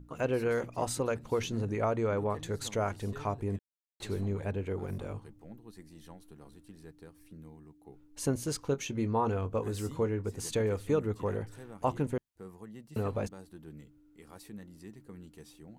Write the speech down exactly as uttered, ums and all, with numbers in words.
Editor, I'll select portions of the audio I want to extract and copy into a new editor window. Since this clip should be mono but was recorded with the stereo field recorder, I'll convert mono by